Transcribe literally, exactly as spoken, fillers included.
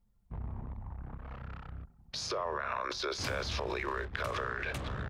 Sauron successfully recovered.